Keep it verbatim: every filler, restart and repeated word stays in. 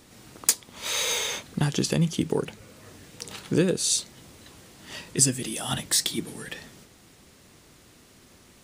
Not just any keyboard. This is a Videonics keyboard.